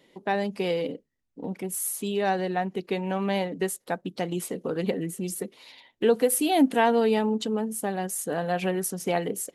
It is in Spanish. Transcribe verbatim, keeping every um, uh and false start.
enfocada en que, en que siga adelante, que no me descapitalice, podría decirse. Lo que sí he entrado ya mucho más a las, a las redes sociales.